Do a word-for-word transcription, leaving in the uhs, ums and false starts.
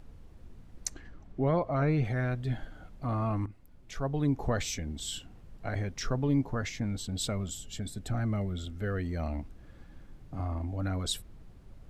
Well, I had um, troubling questions. I had troubling questions since I was since the time I was very young. Um, when I was